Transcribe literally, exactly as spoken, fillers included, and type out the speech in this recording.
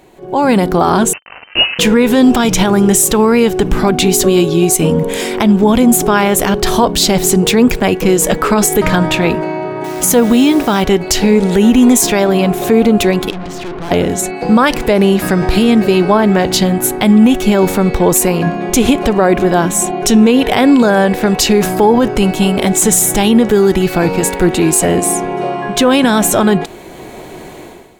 or in a glass, driven by telling the story of the produce we are using and what inspires our top chefs and drink makers across the country. So we invited two leading Australian food and drink industry players, Mike Benny from P and V Wine Merchants and Nick Hill from Porcine, to hit the road with us, to meet and learn from two forward-thinking and sustainability-focused producers. Join us on a